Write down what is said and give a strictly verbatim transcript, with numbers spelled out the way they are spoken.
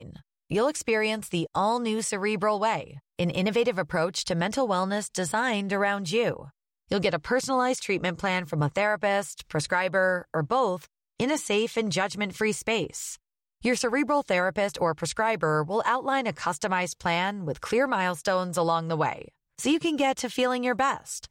You'll experience the all-new Cerebral Way, an innovative approach to mental wellness designed around you. You'll get a personalized treatment plan from a therapist, prescriber, or both in a safe and judgment-free space. Your Cerebral therapist or prescriber will outline a customized plan with clear milestones along the way, so you can get to feeling your best.